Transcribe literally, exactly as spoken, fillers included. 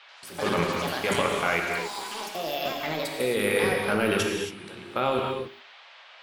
διάφορα site, ε, κανάλια σπίτι κτλ.